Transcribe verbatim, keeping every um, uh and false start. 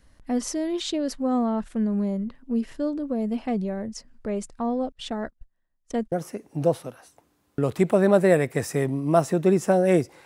As soon as she was well off from the wind, we filled away the head yards, braced all up sharp, set... Dos horas. Los tipos de materiales que se, más se utilizan es